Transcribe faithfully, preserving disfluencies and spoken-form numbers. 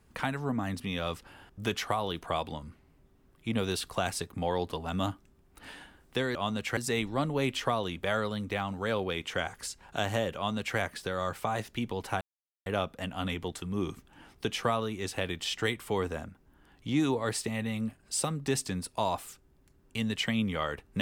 kind of reminds me of the trolley problem. You know, this classic moral dilemma? There on the track is a runway trolley barreling down railway tracks. Ahead, on the tracks, there are five people tied up and unable to move. The trolley is headed straight for them. You are standing some distance off in the train yard